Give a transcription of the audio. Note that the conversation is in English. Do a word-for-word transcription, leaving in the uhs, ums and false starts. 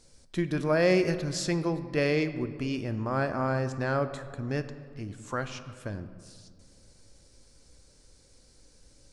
To delay it a single day would be, in my eyes, now to commit a fresh offense.